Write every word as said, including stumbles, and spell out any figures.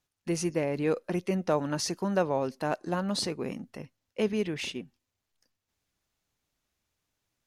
Desiderio ritentò una seconda volta l'anno seguente e vi riuscì.